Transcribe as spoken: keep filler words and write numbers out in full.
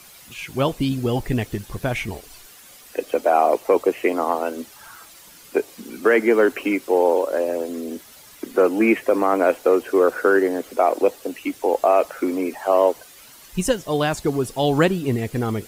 wealthy, well-connected professionals. It's about focusing on the regular people and the least among us, those who are hurting. It's about lifting people up who need help. He says Alaska was already in economic